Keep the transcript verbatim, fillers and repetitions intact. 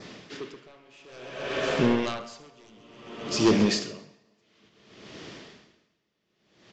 Spotykamy się na co dzień z jednej strony.